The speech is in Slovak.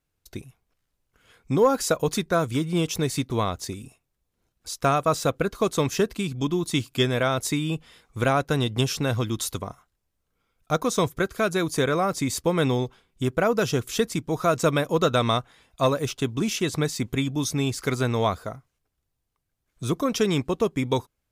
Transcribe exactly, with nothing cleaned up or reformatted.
Noach sa ocitá v jedinečnej situácii. Stáva sa predchodcom všetkých budúcich generácií vrátane dnešného ľudstva. Ako som v predchádzajúcej relácii spomenul, je pravda, že všetci pochádzame od Adama, ale ešte bližšie sme si príbuzní skrze Noacha. S ukončením potopy Boh